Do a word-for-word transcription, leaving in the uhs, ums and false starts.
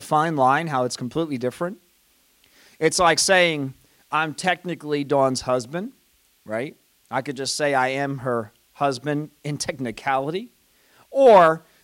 fine line, how it's completely different. It's like saying, I'm technically Dawn's husband, right? I could just say I am her husband in technicality. Or